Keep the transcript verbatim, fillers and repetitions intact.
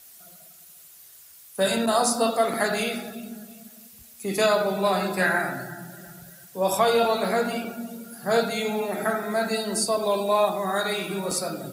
فإن أصدق الحديث كتاب الله تعالى، وخير الهدي هدي محمد صلى الله عليه وسلم،